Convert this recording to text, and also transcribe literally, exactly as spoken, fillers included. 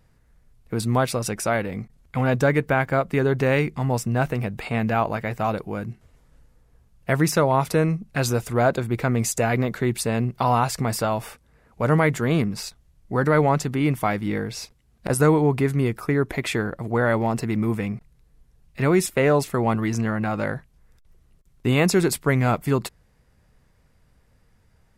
It was much less exciting, and when I dug it back up the other day, almost nothing had panned out like I thought it would. Every so often, as the threat of becoming stagnant creeps in, I'll ask myself, what are my dreams? Where do I want to be in five years? As though it will give me a clear picture of where I want to be moving. It always fails for one reason or another. The answers that spring up feel t-